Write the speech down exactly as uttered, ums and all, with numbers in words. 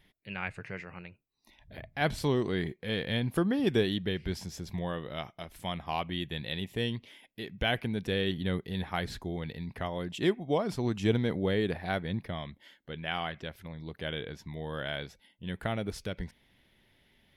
an eye for treasure hunting. Absolutely. And for me, the eBay business is more of a, a fun hobby than anything. It, back in the day, you know, in high school and in college, it was a legitimate way to have income. But now I definitely look at it as more as, you know, kind of the stepping